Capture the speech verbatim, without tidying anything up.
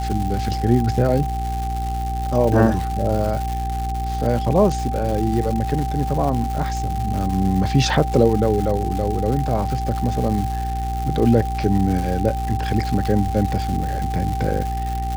في في الكارير بتاعي اه برضه ف فخلاص يبقى يبقى المكان التاني طبعا احسن. ما فيش حتى لو لو لو لو لو انت عاطفتك مثلا بتقول لك ان لا انت خليك في المكان ده، انت في الم... انت انت